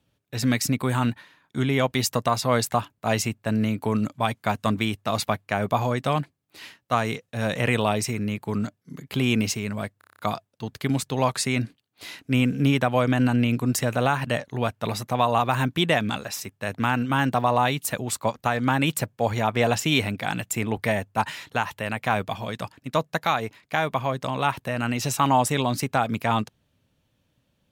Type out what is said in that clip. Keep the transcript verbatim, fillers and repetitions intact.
esimerkiksi niin kuin ihan yliopistotasoista tai sitten niin kuin vaikka, että on viittaus vaikka käypähoitoon tai erilaisiin niin kuin kliinisiin vaikka tutkimustuloksiin, niin niitä voi mennä niin kuin sieltä lähdeluettelossa tavallaan vähän pidemmälle sitten. Et mä, en, mä en tavallaan itse usko, tai mä en itse pohjaa vielä siihenkään, että siinä lukee, että lähteenä käypähoito. Niin totta kai käypähoito on lähteenä, niin se sanoo silloin sitä, mikä on